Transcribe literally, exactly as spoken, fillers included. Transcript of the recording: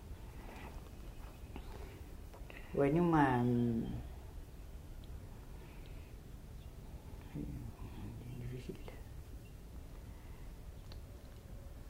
Vậy nhưng mà